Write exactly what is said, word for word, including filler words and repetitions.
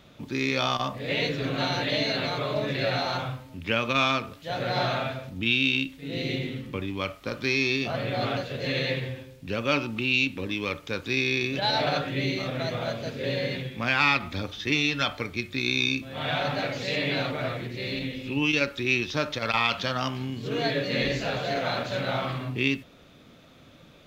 जगत भी परिवर्तते जगत भी परिवर्तते मयाध्यक्षेण प्रकृति श्रूयते सचराचरम्